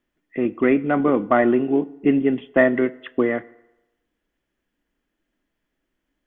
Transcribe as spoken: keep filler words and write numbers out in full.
A great number of bilingual Indian Standard Square.